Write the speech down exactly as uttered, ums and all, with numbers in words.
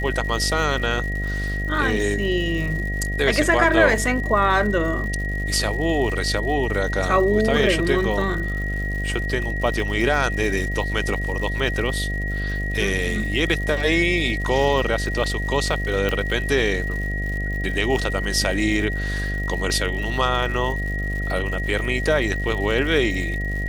vueltas manzanas. Ay, eh, sí. Hay que sacarlo de vez en cuando. Y se aburre, se aburre acá. Se aburre, está bien, yo tengo, un yo tengo un patio muy grande, de dos metros por dos metros. Eh, uh-huh. Y él está ahí y corre, hace todas sus cosas, pero de repente le gusta también salir, comerse algún humano, alguna piernita, y después vuelve y,